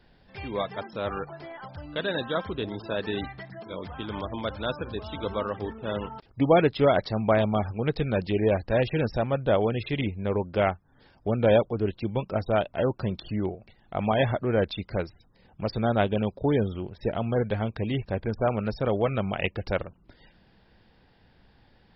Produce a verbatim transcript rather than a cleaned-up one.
cewa kasar. Kada na ja ku da nisa dai ga wakilin Muhammad Nasir da ci gaban rahoton. Duba da cewa a can baya ma gwamnatin Najeriya ta yi shirin samar da wani shiri na rugga wanda ya kudurci bunƙasa ayyukan kiwo amma ya haɗu da cikas. Masana na ganin ko yanzu sai an mayar da hankali kafin samun nasarar wannan ma'aikatar.